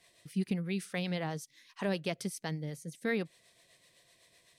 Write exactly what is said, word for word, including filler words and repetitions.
If you can reframe it as, how do I get to spend this? It's very